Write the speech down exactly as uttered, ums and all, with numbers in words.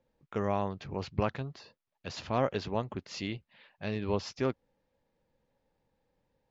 ground was blackened as far as one could see, and it was still